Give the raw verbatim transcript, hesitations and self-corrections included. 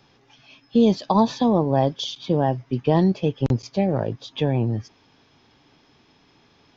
He is also alleged to have begun taking steroids during this.